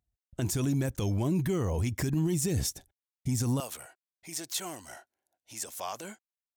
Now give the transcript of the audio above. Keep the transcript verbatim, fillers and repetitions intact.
Until he met the one girl he couldn't resist. He's a lover. He's a charmer. He's a father.